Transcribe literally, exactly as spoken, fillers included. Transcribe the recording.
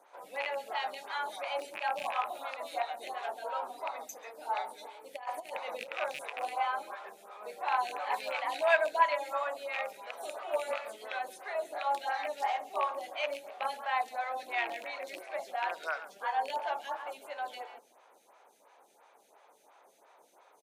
Many times them ask for anything about our community and I tell them that I love community because it has helped me person who I am. Because I mean I know everybody around here, the support, you know, it's crazy love that I never encountered any bad vibes around here and I really respect that. And a lot of athletes, you know, they